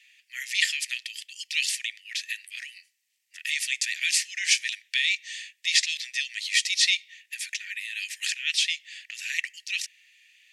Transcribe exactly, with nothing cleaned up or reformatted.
Maar wie gaf nou toch de opdracht voor die moord en waarom? Nou, een van die twee uitvoerders, Willem P., die sloot een deal met justitie en verklaarde in ruil voor gratie dat hij de opdracht...